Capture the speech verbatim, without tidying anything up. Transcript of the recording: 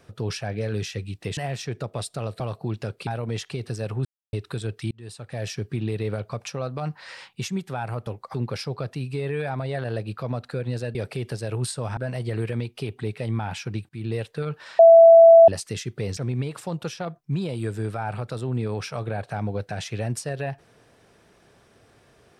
hatóság elősegítés. Első tapasztalat alakultak ki három és kétezer-huszonhét közötti időszak első pillérével kapcsolatban, és mit várhatunk a sokat ígérő, ám a jelenlegi kamatkörnyezet a kétezer-huszonháromban egyelőre még képlékeny második pillértől, fejlesztési pénz. Ami még fontosabb, milyen jövő várhat az uniós agrártámogatási rendszerre?